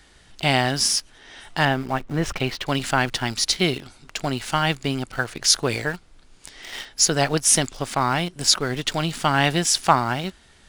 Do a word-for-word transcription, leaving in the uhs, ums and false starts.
as, um, like in this case, twenty-five times two. twenty-five being a perfect square. So that would simplify. The square root of twenty-five is five.